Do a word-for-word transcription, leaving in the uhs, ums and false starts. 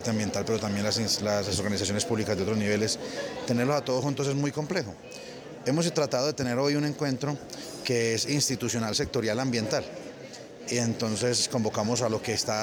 ambiental, pero también las, las organizaciones públicas de otros niveles, tenerlos a todos juntos es muy complejo. Hemos tratado de tener hoy un encuentro que es institucional sectorial ambiental y entonces convocamos a lo que está